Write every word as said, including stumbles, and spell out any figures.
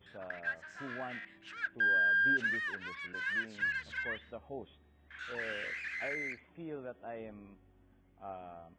uh, who want to uh, be in this industry, like being, of course, the host. Uh, I feel that I am uh,